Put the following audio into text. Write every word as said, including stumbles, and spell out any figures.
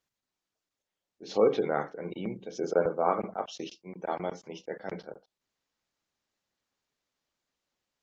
Bis heute nagt an ihm, dass er seine wahren Absichten damals nicht erkannt hat.